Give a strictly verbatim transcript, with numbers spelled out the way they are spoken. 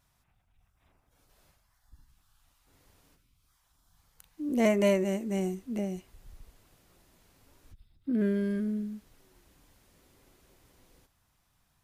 네네네네, 네. 음,